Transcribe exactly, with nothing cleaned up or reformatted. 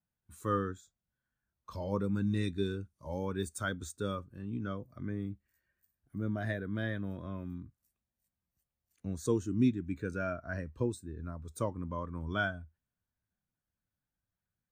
first, called him a nigga, all this type of stuff. And, you know, I mean, I remember I had a man on um on social media because I, I had posted it and I was talking about it on live.